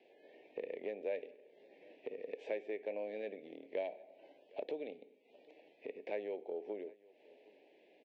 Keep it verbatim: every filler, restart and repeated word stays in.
現在、再生可能エネルギーが特に太陽光風力